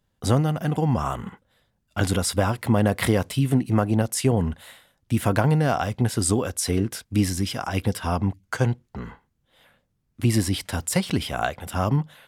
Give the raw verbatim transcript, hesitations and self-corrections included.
sondern ein Roman, also das Werk meiner kreativen Imagination, die vergangene Ereignisse so erzählt, wie sie sich ereignet haben könnten. Wie sie sich tatsächlich ereignet haben,